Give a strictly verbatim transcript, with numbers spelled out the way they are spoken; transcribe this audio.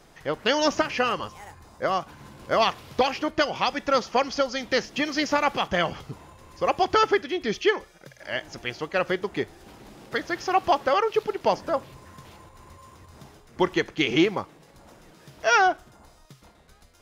Eu tenho um lança-chama. Eu, eu atocho no teu rabo e transformo seus intestinos em sarapatel. Sarapatel é feito de intestino? É, você pensou que era feito do quê? Pensei que sarapatel era um tipo de pastel. Por quê? Porque rima? É.